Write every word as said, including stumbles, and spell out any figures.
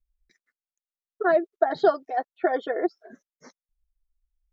My special guest treasures.